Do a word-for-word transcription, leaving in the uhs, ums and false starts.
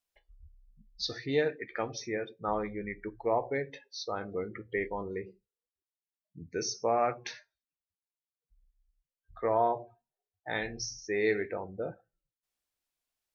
So here it comes here. Now you need to crop it. So I'm going to take only this part, crop, and save it on the